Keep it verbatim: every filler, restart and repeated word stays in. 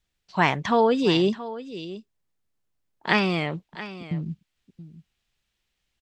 Khoản thôi gì? À, ừ.